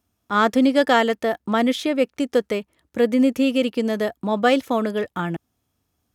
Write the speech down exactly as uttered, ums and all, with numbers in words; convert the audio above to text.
ആധുനികകാലത്ത് മനുഷ്യവ്യക്തിത്വത്തെ പ്രതിനിധീകരിക്കുന്നത് മൊബൈൽ ഫോണുകൾ ആണ്